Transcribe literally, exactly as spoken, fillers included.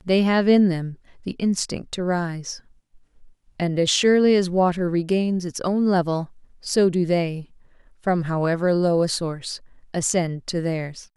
They have in them the instinct to rise. And as surely as water regains its own level, so do they, from however low a source, ascend to theirs.